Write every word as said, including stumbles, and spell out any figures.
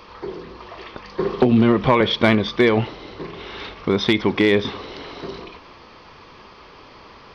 all mirror polished stainless steel with the Seator gears.